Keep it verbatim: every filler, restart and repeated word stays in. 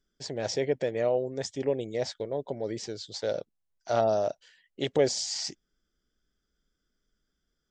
se me hacía que tenía un estilo niñesco, ¿no? Como dices, o sea, ah, y pues